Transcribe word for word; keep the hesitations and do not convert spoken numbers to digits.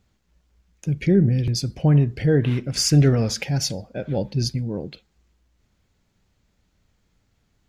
The pyramid is a pointed parody of Cinderella's castle at Walt Disney World.